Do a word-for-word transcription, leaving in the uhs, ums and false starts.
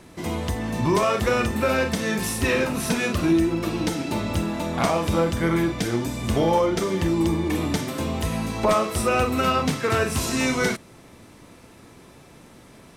Благодати всем святым, а закрытым волею пацанам красивых